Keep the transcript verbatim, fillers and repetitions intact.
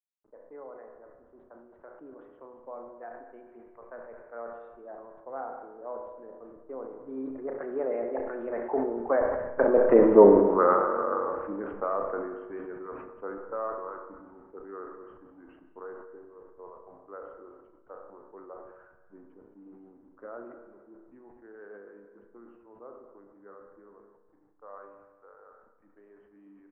amministrativo si sono un po' allungati i tempi, l'importante è che però ci siano trovati oggi le condizioni di riaprire e riaprire comunque permettendo una fine stata all'insegna della socialità, ma anche di un ulteriore consiglio di sicurezza in una zona complessa della città come quella dei giardini ducali. L'obiettivo che i gestori si sono dati è quello di garantire una continuità in tutti i mesi